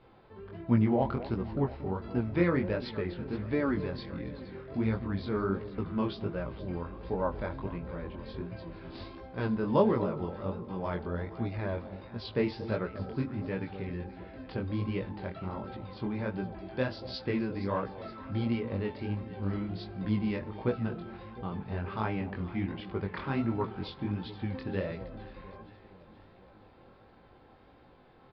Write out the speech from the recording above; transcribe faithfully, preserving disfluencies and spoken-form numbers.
When you walk up to the fourth floor, the very best space with the very best views, we have reserved the most of that floor for our faculty and graduate students. And the lower level of the library, we have spaces that are completely dedicated to media and technology. So we have the best state-of-the-art media editing rooms, media equipment, um, and high-end computers for the kind of work the students do today.